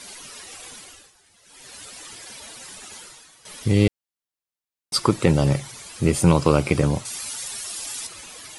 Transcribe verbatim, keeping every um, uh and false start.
えー、作ってんだね。デスノートだけでも。